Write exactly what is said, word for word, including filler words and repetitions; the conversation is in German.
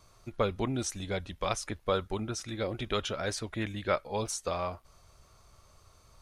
Die Handball-Bundesliga, die Basketball-Bundesliga und die Deutsche Eishockey-Liga All-Star.